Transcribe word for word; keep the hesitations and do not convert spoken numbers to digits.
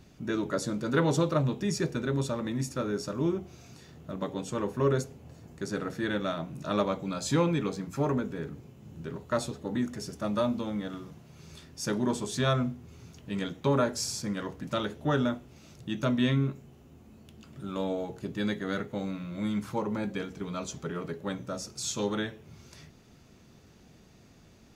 de Educación. Tendremos otras noticias, tendremos a la ministra de Salud, Alba Consuelo Flores, que se refiere a la, a la vacunación y los informes de, de los casos COVID que se están dando en el Seguro Social, en el tórax, en el Hospital Escuela, y también lo que tiene que ver con un informe del Tribunal Superior de Cuentas sobre